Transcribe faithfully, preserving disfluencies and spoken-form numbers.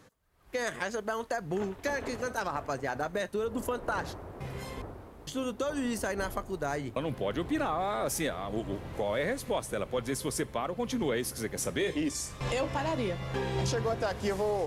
Quem erra essa pergunta é burro. Quem é que cantava, rapaziada? A abertura do Fantástico. Estudo todo isso aí na faculdade. Ela não pode opinar, assim, a, o, o, qual é a resposta? Ela pode dizer se você para ou continua. É isso que você quer saber? Isso. Eu pararia. Chegou até aqui, eu vou